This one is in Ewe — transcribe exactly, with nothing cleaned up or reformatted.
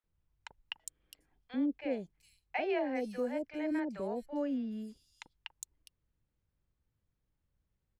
Ŋke eye hedo hekle na dɔwɔƒewo yiyi.